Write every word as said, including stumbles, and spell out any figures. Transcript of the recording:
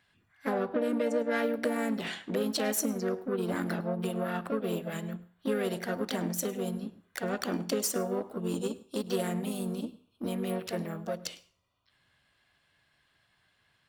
Abakulembeze ba Uganda benkyasinze okuwulira nga boogerwako be bano: Yoweri Kaguta Museveni, Kabaka Muteesa owookubiri, Idi Amin ne Milton Obote.